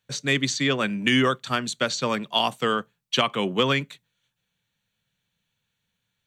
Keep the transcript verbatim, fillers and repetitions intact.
Navy SEAL and New York Times bestselling author Jocko Willink.